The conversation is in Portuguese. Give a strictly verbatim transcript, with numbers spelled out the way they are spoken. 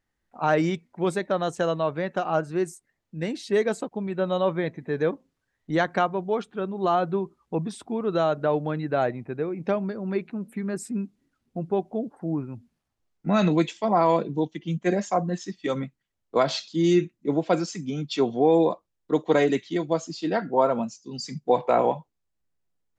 Aí você que tá na cela noventa, às vezes nem chega a sua comida na noventa, entendeu? E acaba mostrando o lado obscuro da, da humanidade, entendeu? Então, me- um- meio que um filme assim, um pouco confuso. Mano, vou te falar, ó, eu vou ficar interessado nesse filme. Eu acho que eu vou fazer o seguinte, eu vou procurar ele aqui, eu vou assistir ele agora, mano, se tu não se importar, ó.